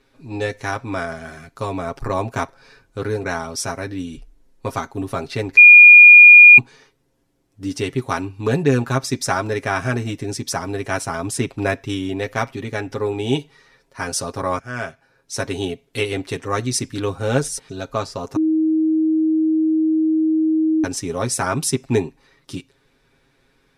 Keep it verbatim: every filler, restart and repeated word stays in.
นะครับมาก็มาพร้อมกับเรื่องราวสาระดีมาฝากคุณผู้ฟังเช่นดีเจพี่ขวัญเหมือนเดิมครับ สิบสามนาฬิกาห้านาที ถึง สิบสามนาฬิกาสามสิบนาทีนะครับอยู่ด้วยกันตรงนี้ทางสทรห้าสัตหีบ เอ เอ็ม เจ็ดร้อยยี่สิบ กิโลเฮิรตซ์แล้วก็สทสี่ร้อยสามสิบเอ็ดกิ